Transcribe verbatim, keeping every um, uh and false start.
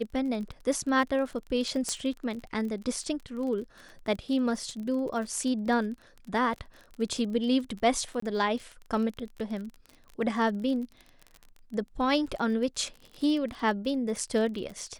dependent, this matter of a patient's treatment and the distinct rule that he must do or see done that which he believed best for the life committed to him, would have been the point on which he would have been the sturdiest.